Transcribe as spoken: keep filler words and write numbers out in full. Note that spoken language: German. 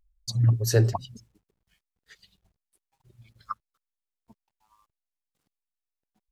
hundertprozentig.